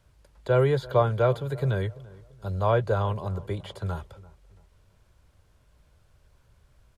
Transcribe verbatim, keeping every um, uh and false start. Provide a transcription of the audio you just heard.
Darius climbed out of the canoe and lied down on the beach to nap.